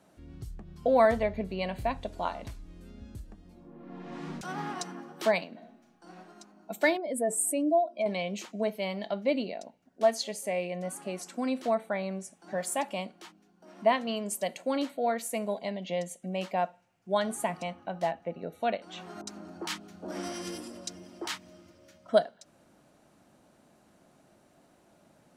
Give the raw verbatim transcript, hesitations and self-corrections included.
Or there could be an effect applied. Frame. A frame is a single image within a video. Let's just say, in this case, twenty-four frames per second. That means that twenty-four single images make up one second of that video footage. Clip.